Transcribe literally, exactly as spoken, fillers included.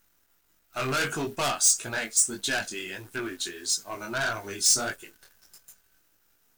A local bus connects the jetty and villages on an hourly circuit.